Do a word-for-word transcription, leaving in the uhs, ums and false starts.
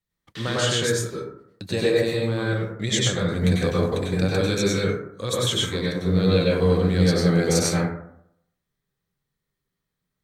Másrészt a gyerekeim már ismernek minket apaként, tehát hogy azért azt is fogják tudni nagyjából, hogy mi az, amivel szám.